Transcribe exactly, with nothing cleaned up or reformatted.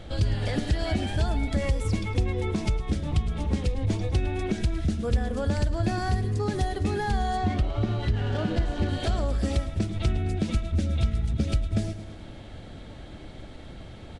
Entre horizontes. Volar, volar, volar, volar, volar. Donde se antoje.